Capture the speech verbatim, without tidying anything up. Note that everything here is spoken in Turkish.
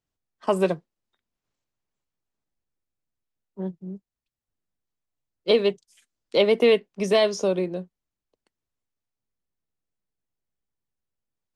Hazırım. Hı hı. Evet. Evet evet güzel bir soruydu.